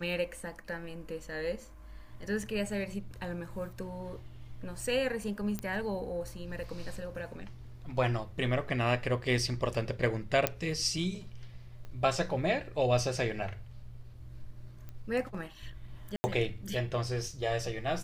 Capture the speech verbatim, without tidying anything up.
comer exactamente, ¿sabes? Entonces quería saber si a lo mejor tú, no sé, recién comiste algo o si me recomiendas algo para comer. Bueno, primero que nada creo que es importante preguntarte si vas a comer o vas a desayunar. Voy a comer. Ya ok, ya entonces ya desayunaste.